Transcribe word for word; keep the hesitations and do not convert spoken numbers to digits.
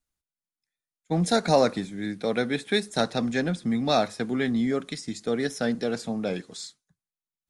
თუმცა ქალაქის ვიზიტორებისთვის ცათამბჯენებს მიღმა არსებული ნიუ-იორკის ისტორია საინტერესო უნდა იყოს.